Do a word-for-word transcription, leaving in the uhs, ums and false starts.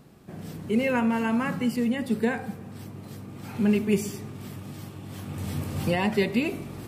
Ini lama-lama tisunya juga menipis. Ya, jadi